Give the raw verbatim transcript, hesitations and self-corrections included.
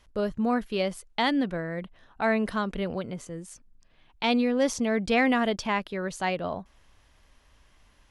Both Morpheus and the bird are incompetent witnesses, and your listener dare not attack your recital.